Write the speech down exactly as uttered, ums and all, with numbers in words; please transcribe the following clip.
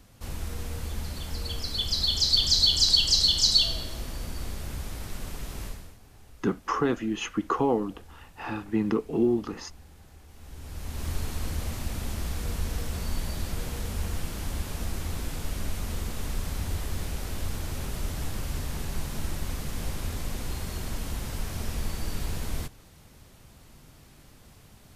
The previous record have been the oldest.